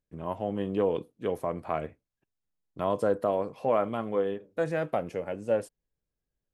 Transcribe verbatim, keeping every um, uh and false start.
然后后面又又翻拍，然后再到后来漫威，但现在版权还是在